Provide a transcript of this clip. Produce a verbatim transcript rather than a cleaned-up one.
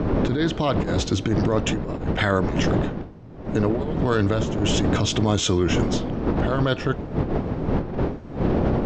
Today's podcast is being brought to you by Parametric. In a world where investors seek customized solutions, Parametric